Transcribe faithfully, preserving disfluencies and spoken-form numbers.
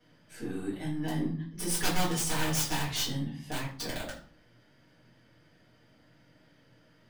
food, and then discover the satisfaction factor.